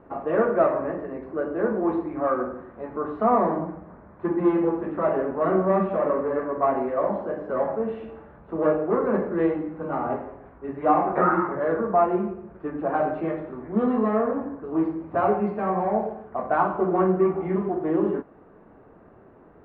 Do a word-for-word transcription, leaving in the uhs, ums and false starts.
their government and let their voice be heard. And for some to be able to try to run roughshod over everybody else, that's selfish. So what we're going to create tonight is the opportunity for everybody to, to have a chance to really learn, because we touted these town halls about the one big beautiful bill.